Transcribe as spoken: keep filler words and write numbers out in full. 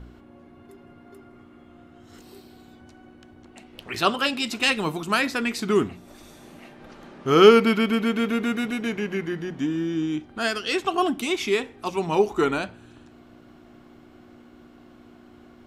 Ik zal nog een keertje kijken, maar volgens mij is daar niks te doen. Nou ja, er is nog wel een kistje. Als we omhoog kunnen.